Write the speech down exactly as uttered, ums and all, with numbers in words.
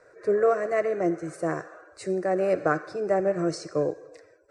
둘로 하나를 만드사 중간에 막힌 담을 허시고